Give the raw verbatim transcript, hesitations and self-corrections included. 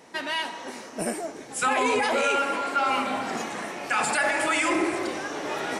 So, uh, some tough timing for you.